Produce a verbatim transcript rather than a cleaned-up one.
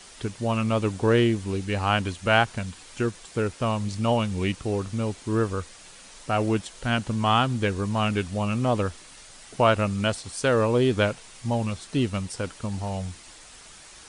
at one another gravely behind his back and jerked their thumbs knowingly toward Milk River, by which pantomime they reminded one another, quite unnecessarily, that Mona Stevens had come home.